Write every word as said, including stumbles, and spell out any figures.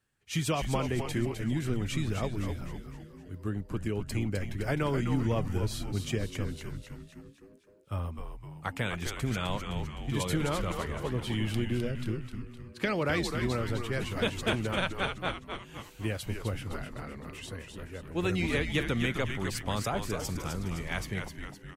She's off she's Monday, off Monday too, and usually when she's out, we, we bring put the old team back together. I know that you love this when Chad comes in. Um, I kind of just tune out. And you just tune out? Stuff I got. Well, don't you usually do that too? It's kind of what I used to do when I was on Chad's show. I just tuned out. You ask me questions. I, I don't know what you're saying. So well, then you you have to make up a response. I do that sometimes when you ask me.